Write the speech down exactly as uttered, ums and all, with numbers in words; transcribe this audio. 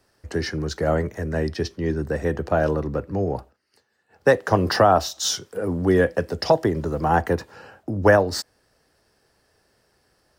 competition was going, and they just knew that they had to pay a little bit more. That contrasts where at the top end of the market, well